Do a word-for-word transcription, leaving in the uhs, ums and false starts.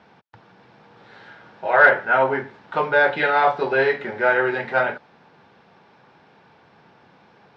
Alright, now we've come back in off the lake and got everything kind of